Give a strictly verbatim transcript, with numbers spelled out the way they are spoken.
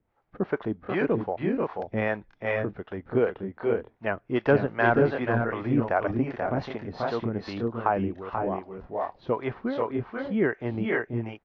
Perfectly beautiful, beautiful, and and perfectly good, perfectly good. Now, it doesn't yeah, matter it doesn't if you don't believe you that. I think the question is still going to be highly worthwhile. So if we're so if we're here in the here in the